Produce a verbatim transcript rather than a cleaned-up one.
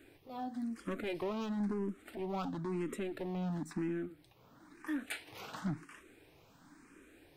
Okay, go ahead and do, you want to do your Ten Commandments, ma'am.